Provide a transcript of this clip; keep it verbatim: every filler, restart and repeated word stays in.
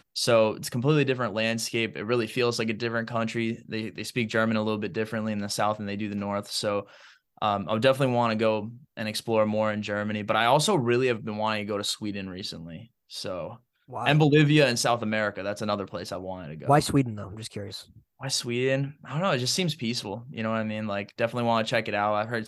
So it's a completely different landscape. It really feels like a different country. They they speak German a little bit differently in the South than they do the North. So um, I would definitely want to go and explore more in Germany. But I also really have been wanting to go to Sweden recently. So wow. And Bolivia and South America. That's another place I wanted to go. Why Sweden though? I'm just curious. Why Sweden? I don't know. It just seems peaceful. You know what I mean? Like definitely want to check it out. I've heard